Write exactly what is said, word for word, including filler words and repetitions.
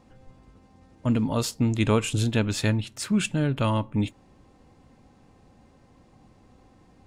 Und im Osten, die Deutschen sind ja bisher nicht zu schnell da, bin ich